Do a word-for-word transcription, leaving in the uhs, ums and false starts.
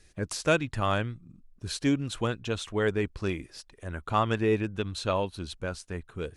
At study time, the students went just where they pleased and accommodated themselves as best they could.